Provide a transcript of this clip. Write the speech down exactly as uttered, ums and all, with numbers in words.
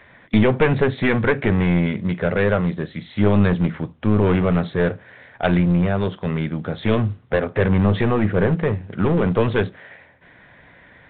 Y yo pensé siempre que mi, mi carrera, mis decisiones, mi futuro iban a ser alineados con mi educación, pero terminó siendo diferente, Lu. Entonces,